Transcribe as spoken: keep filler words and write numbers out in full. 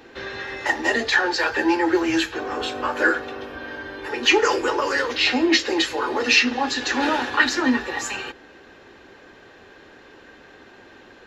And then it turns out that Nina really is Willow's mother. I mean, you know Willow, it'll change things for her, whether she wants it to or not. I'm certainly not going to say it.